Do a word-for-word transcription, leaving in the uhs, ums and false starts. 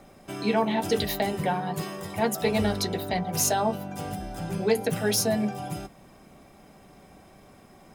You don't have to defend God. God's big enough to defend himself with the person